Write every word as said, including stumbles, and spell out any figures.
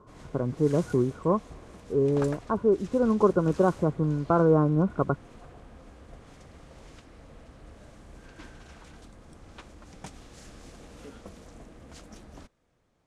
Francella, su hijo, eh, hace, hicieron un cortometraje hace un par de años, capaz.